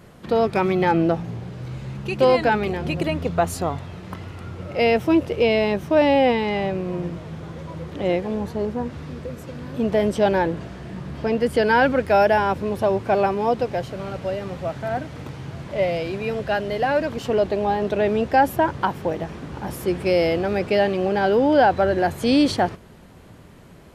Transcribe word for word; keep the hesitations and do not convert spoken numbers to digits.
Todo caminando. ¿Qué todo creen, caminando. ¿Qué, ¿Qué creen que pasó? Eh, fue, eh, fue eh, ¿cómo se dice? Intencional. Intencional. Fue intencional porque ahora fuimos a buscar la moto, que ayer no la podíamos bajar, eh, y vi un candelabro que yo lo tengo adentro de mi casa, afuera. Así que no me queda ninguna duda, aparte de las sillas.